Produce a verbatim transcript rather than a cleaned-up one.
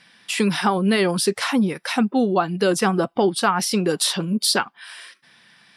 讯还有内容是看也看不完的这样的爆炸性的成长。